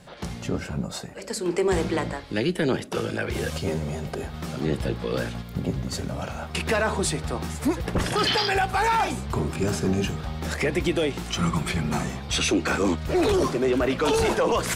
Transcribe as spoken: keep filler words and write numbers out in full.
Yo ya no sé. Esto es un tema de plata. La guita no es todo en la vida. ¿Quién miente? También está el poder. ¿Quién dice la verdad? ¿Qué carajo es esto? ¡Esto me la pagáis! ¿Confías en ellos? Quédate quieto ahí. Yo no confío en nadie. Sos un cagón. Este medio mariconcito vos.